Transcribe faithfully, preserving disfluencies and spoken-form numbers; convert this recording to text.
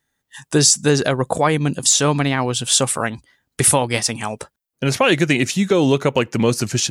There's there's a requirement of so many hours of suffering before getting help. And it's probably a good thing if you go look up like the most efficient